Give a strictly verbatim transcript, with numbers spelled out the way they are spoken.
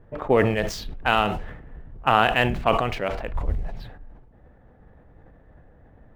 coordinates um, uh, and Falcon-Cheraf type coordinates.